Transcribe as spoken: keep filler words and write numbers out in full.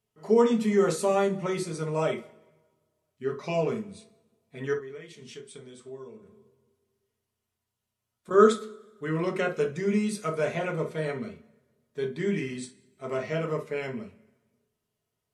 according to your assigned places in life, your callings, and your relationships in this world. First, we will look at the duties of the head of a family. The duties of a head of a family.